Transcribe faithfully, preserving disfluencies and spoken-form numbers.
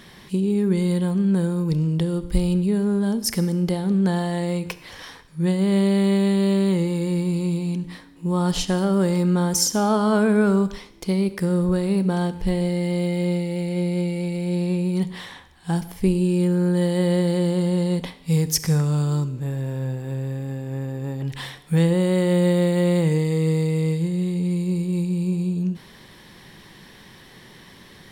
Hear it on the window pane, your love's coming down like rain. Wash away my sorrow, take away my pain. I feel it, it's coming, rain.